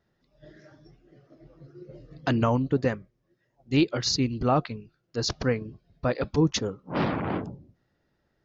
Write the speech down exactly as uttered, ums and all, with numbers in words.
Unknown to them, they are seen blocking the spring by a poacher.